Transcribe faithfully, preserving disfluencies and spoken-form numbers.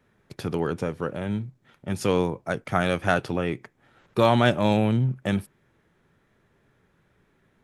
to the words I've written. And so I kind of had to like go on my own and